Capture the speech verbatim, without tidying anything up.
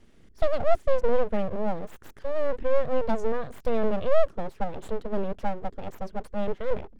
So that with these native-right mollusks, color apparently does not stand in any close relation to the nature of the places which they inhabit.